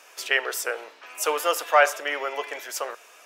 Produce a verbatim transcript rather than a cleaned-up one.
Jamerson. So it was no surprise to me when looking through some of